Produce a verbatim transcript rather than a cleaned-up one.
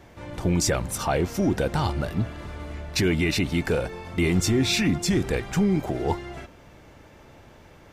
通向财富的大门，这也是一个连接世界的中国。